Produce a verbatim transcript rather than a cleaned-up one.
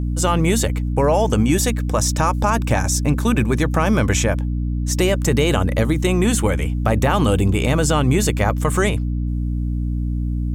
Amazon Music, or all the music plus top podcasts included with your Prime membership. Stay up to date on everything newsworthy by downloading the Amazon Music app for free.